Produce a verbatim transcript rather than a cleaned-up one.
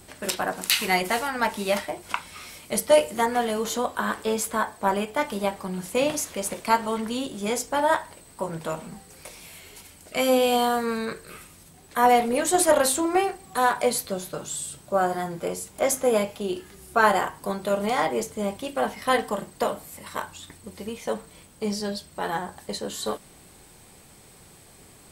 Pero para finalizar con el maquillaje, estoy dándole uso a esta paleta que ya conocéis, que es de Kat Von D y es para contorno. Eh, a ver, mi uso se resume a estos dos cuadrantes. Este de aquí para contornear y este de aquí para fijar el corrector. Fijaos, utilizo esos para... esos son